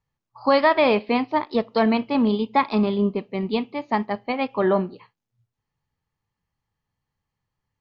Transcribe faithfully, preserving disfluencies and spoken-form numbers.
Juega de defensa y actualmente milita en el Independiente Santa Fe de Colombia.